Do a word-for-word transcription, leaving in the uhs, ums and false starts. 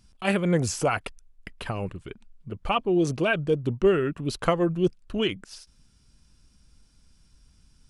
I have an exact account of it. The papa was glad that the bird was covered with twigs.